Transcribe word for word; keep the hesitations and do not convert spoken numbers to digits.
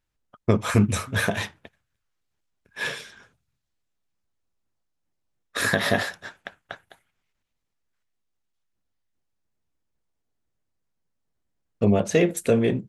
No. Toma, sí, pues también.